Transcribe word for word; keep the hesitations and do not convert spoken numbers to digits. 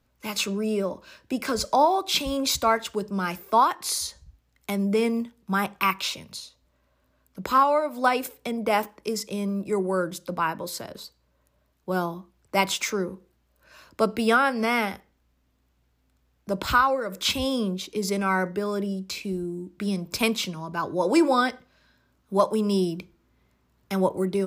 That's real, because all change starts with my thoughts and then my actions. The power of life and death is in your words, the Bible says. Well, that's true. But beyond that, the power of change is in our ability to be intentional about what we want, what we need, and what we're doing.